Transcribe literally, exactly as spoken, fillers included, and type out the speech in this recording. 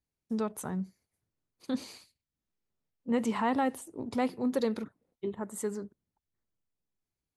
dort sein. Ne, die Highlights gleich unter dem Profilbild hat es ja so